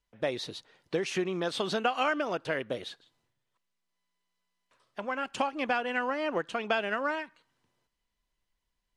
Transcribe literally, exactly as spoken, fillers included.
bases. They're shooting missiles into our military bases. And we're not talking about in Iran. We're talking about in Iraq.